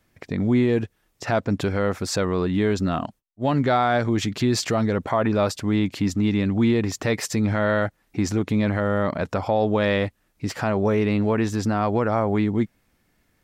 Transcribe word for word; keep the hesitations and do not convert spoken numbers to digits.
acting weird. It's happened to her for several years now. One guy who she kissed drunk at a party last week, he's needy and weird. He's texting her. He's looking at her at the hallway. He's kind of waiting. What is this now? What are we? We